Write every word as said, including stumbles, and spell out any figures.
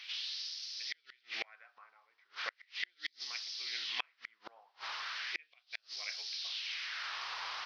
And here's the reasons why that might not be true. Here's the reasons my conclusion might be wrong if I found what I hope to find.